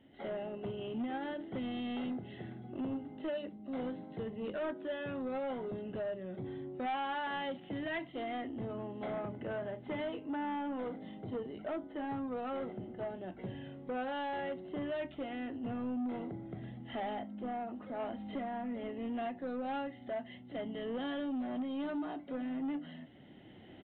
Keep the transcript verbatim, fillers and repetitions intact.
tell me nothing. Take us to the autumn road and gonna ride till I can't no more. I'm gonna take my horse to the autumn road and gonna ride till I can't no more. Hat down, cross town, living like a rock star. Spend a lot of money on my brand new